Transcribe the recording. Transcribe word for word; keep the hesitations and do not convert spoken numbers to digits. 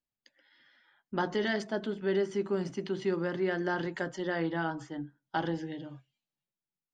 Batera estatus bereziko instituzio berria aldarrikatzera iragan zen, harrez gero.